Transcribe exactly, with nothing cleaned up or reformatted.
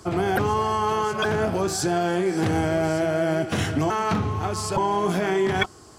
من حسین نو حسین